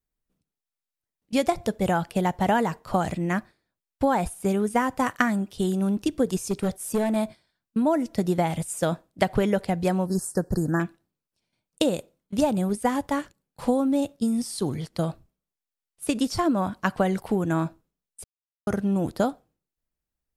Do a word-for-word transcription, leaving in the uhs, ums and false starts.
Vi ho detto però che la parola corna può essere usata anche in un tipo di situazione molto diverso da quello che abbiamo visto prima e viene usata come insulto. Se diciamo a qualcuno sei cornuto,